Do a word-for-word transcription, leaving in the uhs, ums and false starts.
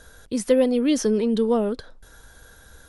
Is there any reason in the world?